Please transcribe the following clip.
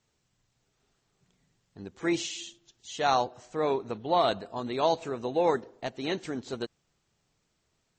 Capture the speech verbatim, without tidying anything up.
And the priest shall throw the blood on the altar of the Lord at the entrance of the